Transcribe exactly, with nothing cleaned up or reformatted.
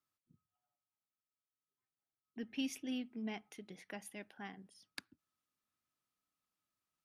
The Peace League met to discuss their plans.